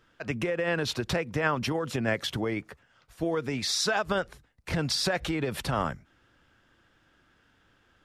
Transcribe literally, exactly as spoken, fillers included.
To get in is to take down Georgia next week for the seventh consecutive time.